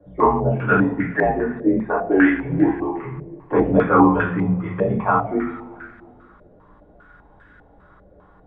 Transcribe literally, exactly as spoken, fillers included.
strong nationalistic tendencies are very English looking. Taking a government in, in many countries